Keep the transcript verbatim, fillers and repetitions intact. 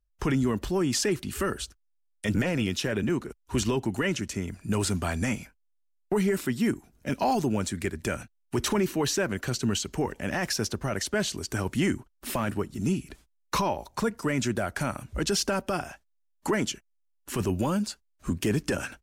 putting your employee safety first. And Manny in Chattanooga, whose local Grainger team knows him by name. We're here for you and all the ones who get it done, with twenty-four seven customer support and access to product specialists to help you find what you need. Call, click Grainger dot com, or just stop by. Grainger, for the ones who get it done.